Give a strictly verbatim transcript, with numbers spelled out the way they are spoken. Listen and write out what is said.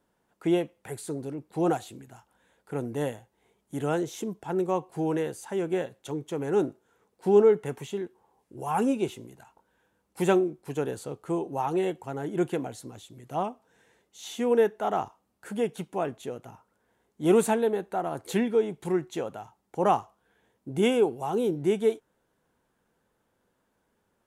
그의 백성들을 구원하십니다. 그런데 이러한 심판과 구원의 사역의 정점에는 구원을 베푸실 왕이 계십니다. 구 장 구 절에서 그 왕에 관하여 이렇게 말씀하십니다. 시온에 따라 크게 기뻐할지어다. 예루살렘에 따라 즐거이 부를지어다. 보라, 네 왕이 네게